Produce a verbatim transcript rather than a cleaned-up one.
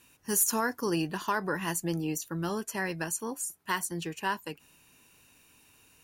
Historically, the harbour has been used for military vessels, passenger traffic.